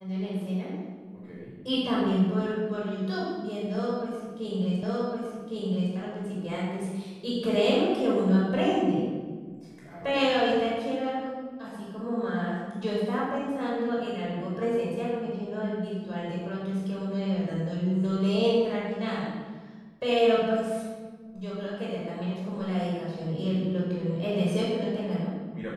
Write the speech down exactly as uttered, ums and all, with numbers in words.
en escena y también por por YouTube, viendo, pues, que inglés para principiantes, y créeme que uno aprende. Pero ahorita quiero algo así como más yo estaba pensando en algo presencial, porque yo dije: "No, el virtual de pronto es que a uno de verdad no no le entra ni nada". Pero, pues, yo creo que ya también es como la dedicación y el lo que uno el deseo que uno tenga, ¿no?